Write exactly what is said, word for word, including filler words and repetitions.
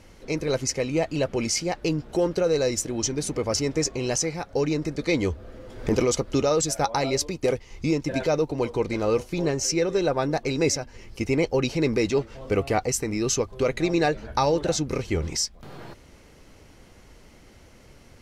entre la Fiscalía y la Policía en contra de la distribución de estupefacientes en La Ceja, oriente antioqueño. Entre los capturados está alias Peter, identificado como el coordinador financiero de la banda El Mesa, que tiene origen en Bello, pero que ha extendido su actuar criminal a otras subregiones.